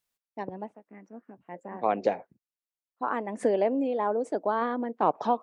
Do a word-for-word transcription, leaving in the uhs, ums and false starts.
กราบนมัสการเจ้าค่ะพระอาจารย์ พรจ้ะ พออ่านหนังสือเล่มนี้แล้วรู้สึกว่ามันตอบข้อ